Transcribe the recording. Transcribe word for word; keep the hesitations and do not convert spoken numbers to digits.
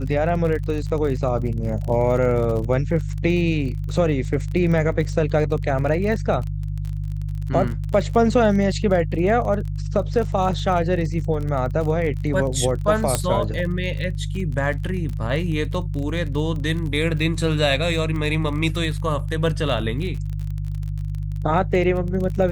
यार एमोलेड तो जिसका कोई हिसाब ही नहीं है। और one fifty sorry fifty megapixel का तो कैमरा ही है इसका, और हम्म पचपन सौ एम ए एच की बैटरी है, और सबसे फास्ट चार्जर इसी फोन में आता है, वो है एट्टी वॉट का पचपन फास्ट सौ चार्जर। एम ए एच की बैटरी भाई, ये तो पूरे दो दिन डेढ़ दिन चल जाएगा, और मेरी मम्मी तो इसको हफ्ते भर चला लेंगी। हाँ तेरी मम्मी मतलब